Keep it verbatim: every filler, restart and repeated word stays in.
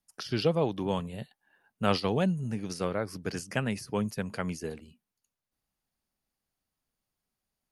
Skrzyżował dłonie na żołędnych wzorach zbryzganej słońcem kamizeli.